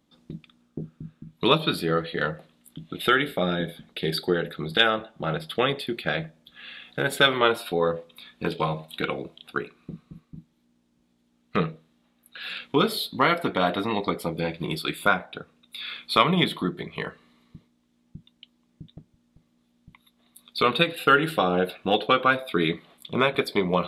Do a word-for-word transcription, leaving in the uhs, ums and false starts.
We're left with zero here. The thirty-five k squared comes down, minus twenty-two k, and then seven minus four is, well, good old three. Hmm. Well, this, right off the bat, doesn't look like something I can easily factor. So I'm going to use grouping here. So I'm going to take thirty-five, multiply by three, and that gets me one